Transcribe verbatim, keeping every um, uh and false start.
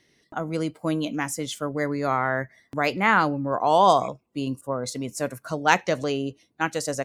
a really poignant message for where we are right now when we're all being forced. I mean, sort of collectively, not just as a